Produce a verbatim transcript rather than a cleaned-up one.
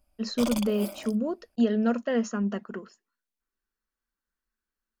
El sur de Chubut y el norte de Santa Cruz.